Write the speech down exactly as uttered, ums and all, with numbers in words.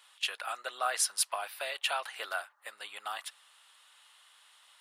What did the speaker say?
under license by Fairchild Hiller in the United